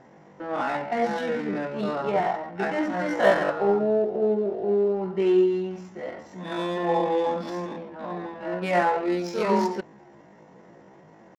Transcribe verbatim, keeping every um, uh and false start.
No, I can't remember. S G fifty, yeah, I because can't these are the remember. old, old, old days that Singapore was, Mm, you know, mm, uh, yeah, we used so